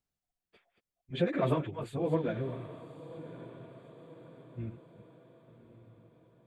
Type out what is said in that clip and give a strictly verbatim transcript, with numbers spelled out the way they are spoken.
مش هننكر عظمته، بس هو برضه يعني هو. مم.